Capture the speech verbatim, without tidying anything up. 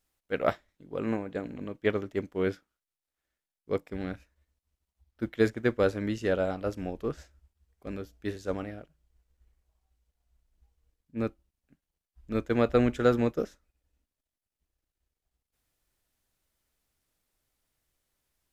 Pero ah, igual no, ya uno no pierde el tiempo eso. Igual que más. ¿Tú crees que te puedas enviciar a las motos cuando empieces a manejar? ¿No, no te matan mucho las motos?